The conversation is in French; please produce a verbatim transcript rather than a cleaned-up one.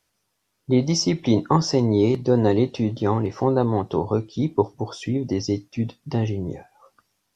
Les disciplines enseignées donnent à l'étudiant les fondamentaux requis pour poursuivre des études d'ingénieur.